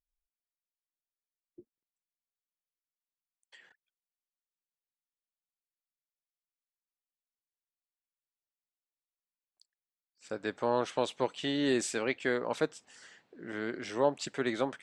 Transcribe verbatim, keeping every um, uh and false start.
Ça dépend, je pense, pour qui. Et c'est vrai que, en fait, je, je vois un petit peu l'exemple